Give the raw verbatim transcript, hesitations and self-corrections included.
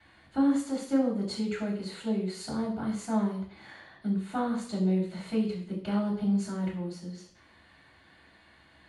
Faster still the two troikas flew side by side, and faster moved the feet of the galloping side horses.